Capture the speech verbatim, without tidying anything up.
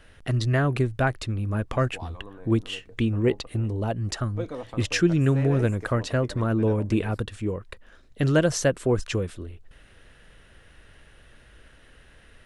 And now give back to me my parchment, which, being writ in the Latin tongue, is truly no more than a cartel to my lord the Abbot of York, and let us set forth joyfully.